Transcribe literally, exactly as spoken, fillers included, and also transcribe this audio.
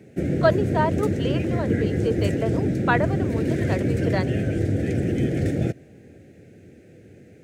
కొన్నిసార్లు బ్లేడ్లు అని పిలిచే తెడ్లను పడవను ముందుకు నడిపించడానికి